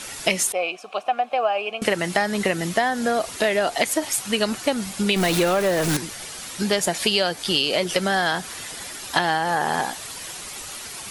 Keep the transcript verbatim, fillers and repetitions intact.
Este, y supuestamente va a ir incrementando, incrementando, pero ese es, digamos que mi mayor eh, desafío aquí, el tema uh,